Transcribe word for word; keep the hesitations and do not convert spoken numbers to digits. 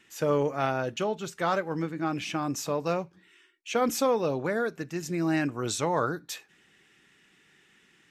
So uh, Joel just got it. We're moving on to Sean Solo. Sean Solo, where at the Disneyland Resort